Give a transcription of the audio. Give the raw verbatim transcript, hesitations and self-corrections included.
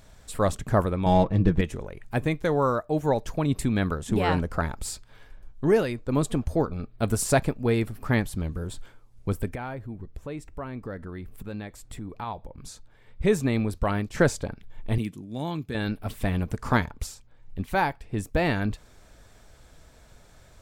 for us to cover them all individually. I think there were overall twenty-two members who yeah. were in the Cramps. Really, the most important of the second wave of Cramps members was the guy who replaced Brian Gregory for the next two albums. His name was Brian Tristan, and he'd long been a fan of the Cramps. In fact, his band